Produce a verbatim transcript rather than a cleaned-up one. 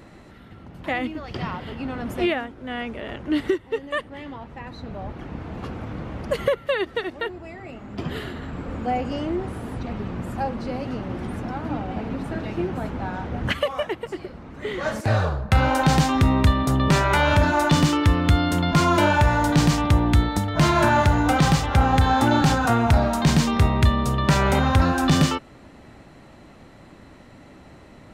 Okay. I don't mean it like that, but you know what I'm saying? Yeah, no, I get it. And then there's grandma, fashionable. What are we wearing? Leggings? Jeggings. Oh, jeggings. Oh, you're so jeggings. Cute like that. One, two, three, let's go!